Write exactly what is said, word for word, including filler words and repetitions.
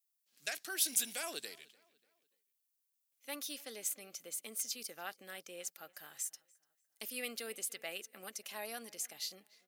that person's invalidated. Thank you for listening to this Institute of Art and Ideas podcast. If you enjoyed this debate and want to carry on the discussion,